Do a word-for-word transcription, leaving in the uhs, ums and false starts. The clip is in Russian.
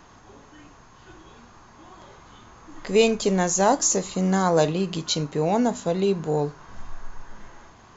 квентина загса финала лиги чемпионов волейбол